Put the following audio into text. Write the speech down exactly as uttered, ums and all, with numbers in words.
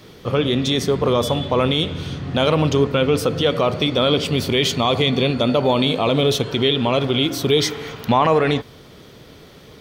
N G Sivaprakasam, Palani நகரமன்ற உறுப்பினர்கள் சத்யா கார்த்திக், தனலட்சுமி சுரேஷ், நாகேந்திரன், தண்டபாணி, அலமேலு சக்திவேல், மலர்விழி, சுரேஷ், மாணவரணி